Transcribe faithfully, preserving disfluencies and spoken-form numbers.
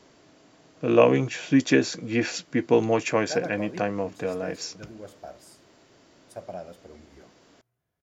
Allowing switches gives people more choice at any time of their lives.